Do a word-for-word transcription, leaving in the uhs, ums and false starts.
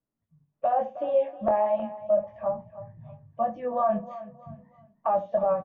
Basti, right, vodka. What do you want? Asked the barkeep.